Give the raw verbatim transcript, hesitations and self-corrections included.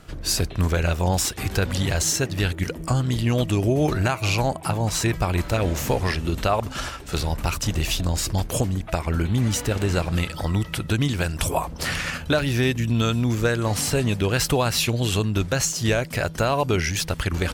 Cette nouvelle avance établie à sept virgule un millions d'euros, l'argent avancé par l'État aux forges de Tarbes, faisant partie des financements promis par le ministère des Armées en août deux mille vingt-trois. L'arrivée d'une nouvelle enseigne de restauration zone de Bastillac à Tarbes, juste après l'ouverture